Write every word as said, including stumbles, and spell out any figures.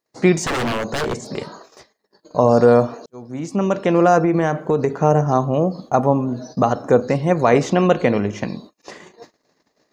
Speed से लेना होता है इसलिए। और जो बीस नंबर कैनुला अभी मैं आपको दिखा रहा हूँ, अब हम बात करते हैं बाईस नंबर कैनुलेशन।